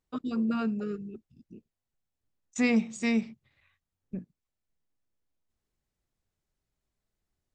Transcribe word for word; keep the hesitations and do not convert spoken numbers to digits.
No, no, no, no. Sí, sí.